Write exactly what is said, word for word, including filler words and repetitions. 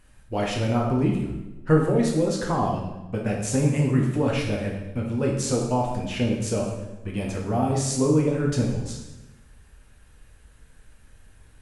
Why should I not believe you? Her voice was calm, but that same angry flush that had of late so often shown itself began to rise slowly in her temples.